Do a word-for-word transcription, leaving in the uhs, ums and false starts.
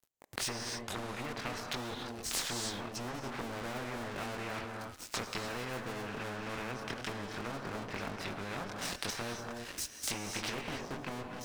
Se promoviert hast du su mondo funerario nell'area sotterranea del nord-est del penisola durante l'antigüedad. Das heißt, die Begräbnisstätten